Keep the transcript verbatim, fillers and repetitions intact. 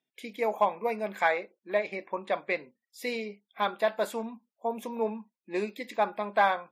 ที่เกี่ยวข้องด้วยเงื่อนไขและเหตุผลจําเป็น สี่ ห้ามจัดประชุมโฮมชุมนุมหรือกิจกรรมต่าง